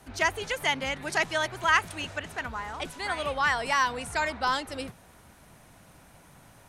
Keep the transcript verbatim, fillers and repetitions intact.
Jesse just ended, which I feel like was last week, but it's been a while. It's been right? a little while, yeah. We started Bunked and we